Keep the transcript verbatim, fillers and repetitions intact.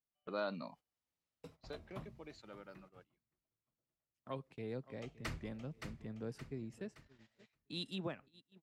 La verdad, no. O sea, creo que por eso la verdad no lo haría. Ok, ok, te entiendo, te entiendo eso que dices. Y, y bueno,